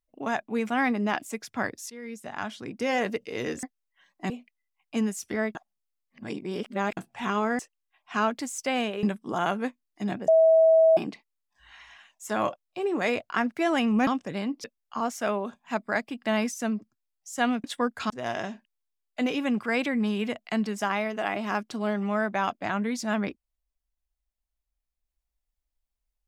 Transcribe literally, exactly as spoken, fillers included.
what we learned in that six-part series that Ashley did is in the spirit of power, how to stay of love and of a mind. So anyway, I'm feeling confident. Also have recognized some some of were the an even greater need and desire that I have to learn more about boundaries, and I'm